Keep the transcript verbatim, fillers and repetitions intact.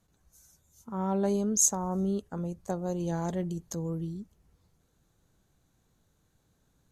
ஆலயம் சாமி அமைத்தவர் யாரடி தோழி?